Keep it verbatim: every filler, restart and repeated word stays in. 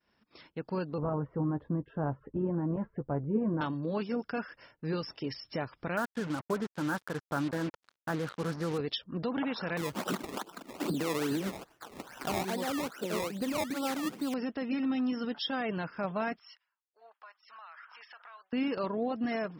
якое адбывалася ў начны час. І на месцы падзеі на могілках вёскі Сцяг працы знаходзіцца наш корэспандэнт Олег Ураздзіловіч. Добрый вечер, Олег. Добрый вечер. Олег, для беларусі вось гэта вельмі незвычайна хаваць у пацьмах. Ці сапраўды родныя